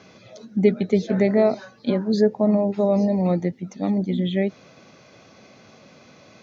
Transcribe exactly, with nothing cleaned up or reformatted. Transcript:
Depite Kidega yavuze ko nubwo bamwe mu badepite bamugejejeho